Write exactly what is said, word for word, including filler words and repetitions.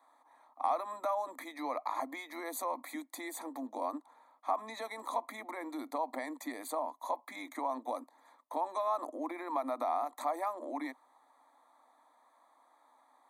아름다운 비주얼 아비주에서 뷰티 상품권, 합리적인 커피 브랜드 더 벤티에서 커피 교환권, 건강한 오리를 만나다 다향 오리